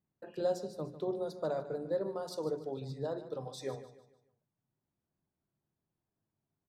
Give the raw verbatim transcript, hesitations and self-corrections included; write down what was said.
Clases nocturnas para aprender más sobre publicidad y promoción.